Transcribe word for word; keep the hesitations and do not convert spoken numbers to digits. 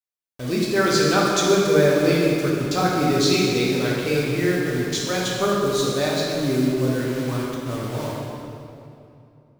At least there was enough to it that I'm leaving for Kentucky this evening, and I came here for the express purpose of asking you whether you want to come along.